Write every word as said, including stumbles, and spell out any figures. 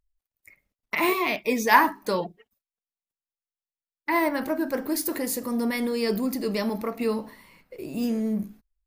Eh, esatto. Eh, ma è proprio per questo che secondo me noi adulti dobbiamo proprio in-